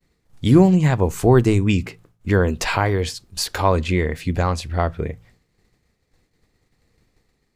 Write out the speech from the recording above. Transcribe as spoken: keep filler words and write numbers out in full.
You only have a four-day week your entire college year if you balance it properly.